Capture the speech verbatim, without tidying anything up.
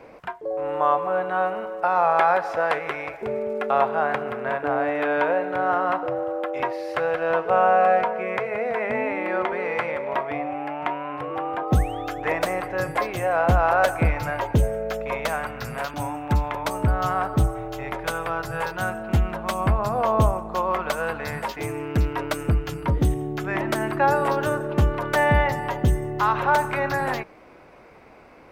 මම නං ආසයි අහන්න නයනා ඉස්සර වගේ ඔබේ මුවින් දෙනෙත පියාගෙන කියන්න මුමුණා එක වදනක් හෝ කොළ ලෙසින් වෙන කවුරුත් නෑ අහගෙන